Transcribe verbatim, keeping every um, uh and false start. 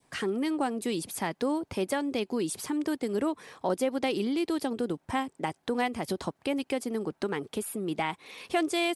강릉, 광주 이십사 도, 대전, 대구 이십삼 도 등으로 어제보다 일, 이 도 정도 높아 낮 동안 다소 덥게 느껴지는 곳도 많겠습니다. 현재